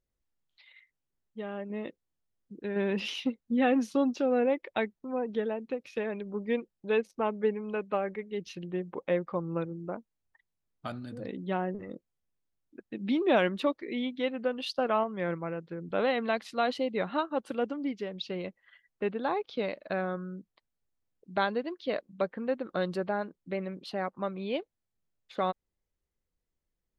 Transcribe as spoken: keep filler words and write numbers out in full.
Yani e, yani sonuç olarak aklıma gelen tek şey hani bugün resmen benimle dalga geçildi bu ev konularında. E, Anladım. Yani bilmiyorum, çok iyi geri dönüşler almıyorum aradığımda ve emlakçılar şey diyor, ha hatırladım diyeceğim şeyi. Dediler ki em, ben dedim ki bakın dedim önceden benim şey yapmam iyi. Şu an